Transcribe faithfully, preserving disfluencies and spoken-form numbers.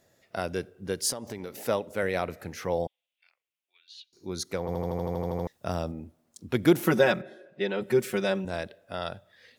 uh, that that something that felt very out of control was was going on. Um, but good for them, you know, good for them that uh,